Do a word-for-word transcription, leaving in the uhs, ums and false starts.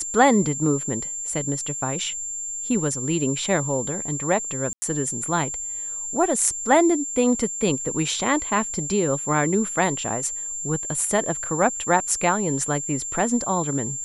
"Splendid movement," said Mister Fyshe. He was a leading shareholder and director of Citizens Light. "What a splendid thing to think that we shan't have to deal for our new franchise with a set of corrupt rapscallions like these present aldermen."